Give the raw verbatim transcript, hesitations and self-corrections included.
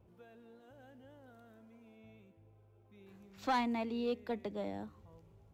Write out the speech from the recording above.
Finally ये cut गया।